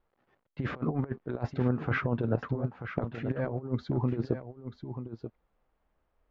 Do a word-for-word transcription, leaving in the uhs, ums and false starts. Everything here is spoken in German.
Die von Umweltbelastungen verschonte Natur lockt viele Erholungssuchende.